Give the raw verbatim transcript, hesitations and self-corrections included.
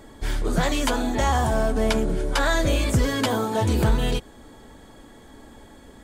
Well, I need some love, baby. I need to know, got the family.